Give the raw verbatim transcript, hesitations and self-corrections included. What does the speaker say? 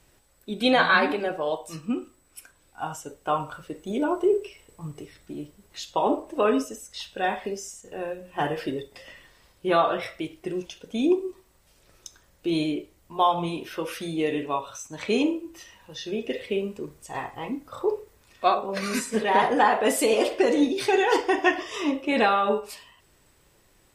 In deinen mhm. eigenen Worten. Mhm. Also danke für die Einladung und ich bin gespannt, wo unser Gespräch uns äh, herführt. Ja, ich bin Ruth Spadin, bin Mami von vier erwachsenen Kindern, ein Schwiegerkind und zehn Enkel. Oh. Und unser Leben sehr bereichern. Genau.